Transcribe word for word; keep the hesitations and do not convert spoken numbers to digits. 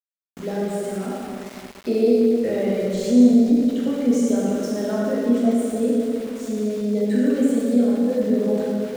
Bla, et cetera. Et euh, Jimmy, je trouve que c'est un personnage un peu effacé, qui a toujours essayé un peu de rentrer